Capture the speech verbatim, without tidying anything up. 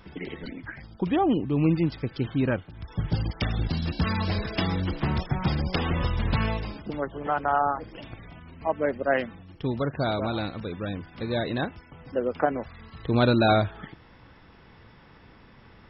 Ku biya mu domin jin cikakken hirar. Kuma suna na Abba Ibrahim. To barka Malam Abba Ibrahim. Daga ina? Daga Kano. To madalla.